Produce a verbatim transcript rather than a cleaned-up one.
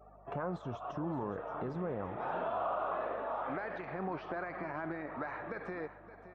Cancer's tumor Israel. وجه مشترک همه وحدت